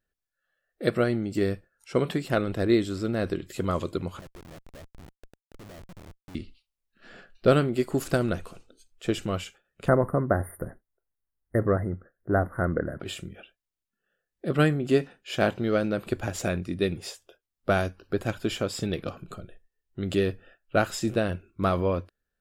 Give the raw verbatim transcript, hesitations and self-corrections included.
ابراهیم میگه شما توی کلانتری اجازه ندارید که مواد مخدر. دانا میگه کوفتم نکن. چشماش کماکان بستن. ابراهیم لبخند به لبش میاره. ابراهیم میگه شرط میبندم که پسندیده نیست. بعد به تخت شاسی نگاه میکنه. میگه رقصیدن، مواد،